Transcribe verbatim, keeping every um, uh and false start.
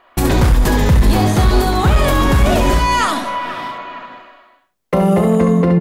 Yes, I'm the winner, yeah. Oh,